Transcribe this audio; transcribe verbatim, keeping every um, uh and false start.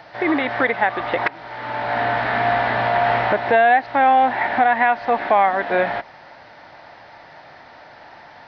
Seem to be pretty happy chicken. But uh, that's what, all, what I have so far. The